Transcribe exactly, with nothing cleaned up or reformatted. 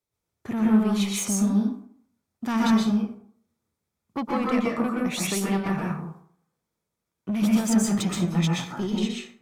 Promluvíš s ní? Vážně? Popojde o krok, až stojí na prahu. Nechtěl jsem se předtím naštvat, víš?